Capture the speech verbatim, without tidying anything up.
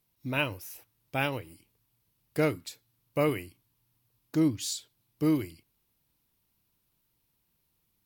mouth, bowie, goat, bowie, goose, buoy.